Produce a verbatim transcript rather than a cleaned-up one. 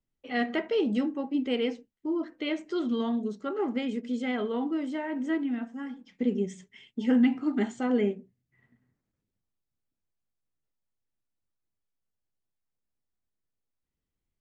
Eu até perdi um pouco o interesse por textos longos. Quando eu vejo que já é longo, eu já desanimo. Eu falo, ai, que preguiça. E eu nem começo a ler.